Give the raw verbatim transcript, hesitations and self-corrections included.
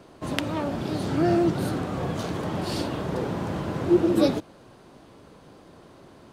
Roots.